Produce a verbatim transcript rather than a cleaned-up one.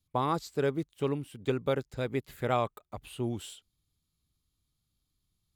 پانژھ ترٲوِتھ ژوٚلُم سُہ دِلبر تھٲوِتھ فراق افسوٗس۔